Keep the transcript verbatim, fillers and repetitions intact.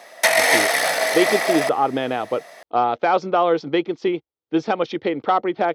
Vacancy is the odd man out, but uh, one thousand dollars in vacancy. This is how much you paid in property tax.